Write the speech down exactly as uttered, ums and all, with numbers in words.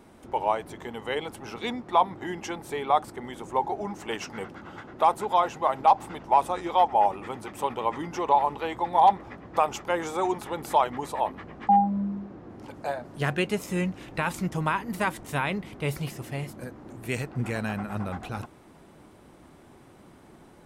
Bereit. Sie können wählen zwischen Rind, Lamm, Hühnchen, Seelachs, Gemüseflocken und Fleischknepp. Dazu reichen wir einen Napf mit Wasser Ihrer Wahl. Wenn Sie besondere Wünsche oder Anregungen haben, dann sprechen Sie uns, wenn es sein muss, an. Äh, ja, bitteschön. Darf es ein Tomatensaft sein? Der ist nicht so fest. Äh, wir hätten gerne einen anderen Platz.